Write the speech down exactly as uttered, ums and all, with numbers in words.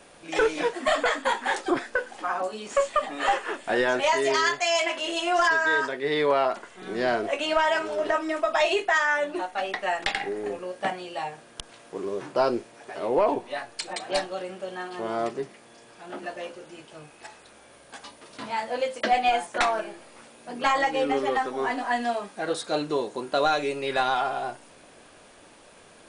Pawis. Ayan si... Ayan si ate, naghihiwa. Sige, naghihiwa. Ayan. Naghihiwa ng ulam yung papaitan. Papaitan. Pulutan nila. Pulutan. Oh, wow. Lagyan ko rin to ng ano. Anong lagay ko dito? Ayan, ulit si Nestor. Maglalagay na siya ng ano-ano. Arroz caldo. Kung tawagin nila...